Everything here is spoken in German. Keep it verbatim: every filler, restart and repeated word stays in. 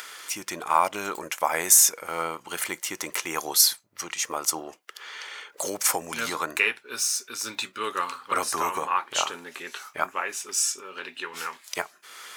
den Adel und weiß äh, reflektiert den Klerus, würde ich mal so grob formulieren. Ja, gelb ist, sind die Bürger, weil Oder es Bürger, da um Marktstände ja. geht. Ja. Und weiß ist äh, Religion, ja. Ja.